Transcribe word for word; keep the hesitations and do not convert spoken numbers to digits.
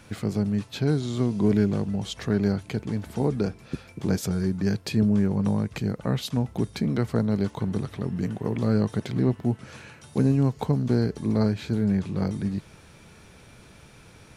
Taarifa za michezo. Goli la Australia Caitlin Ford laisaidia timu ya wanawake ya Arsenal kutinga finali ya kombe la klabu bingwa Ulaya, wakati Liverpool wanyanyua kombe la ishirini la ligi